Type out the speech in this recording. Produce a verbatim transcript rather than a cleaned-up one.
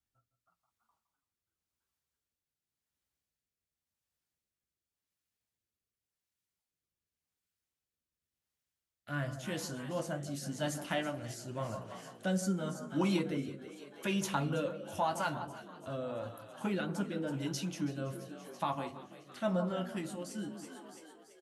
哎，确实，洛杉矶实在是太让人失望了。但是呢，我也得非常的夸赞呃灰狼这边的年轻球员的发挥，他们呢可以说是